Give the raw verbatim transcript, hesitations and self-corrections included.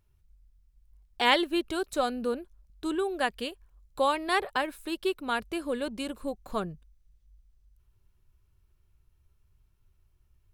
Alvito চন্দন তুলুঙ্গাকে corner আর free kick মারতে হল দীর্ঘক্ষণ